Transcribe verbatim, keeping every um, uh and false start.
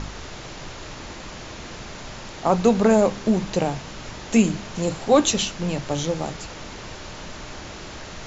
А доброе утро ты не хочешь мне пожелать?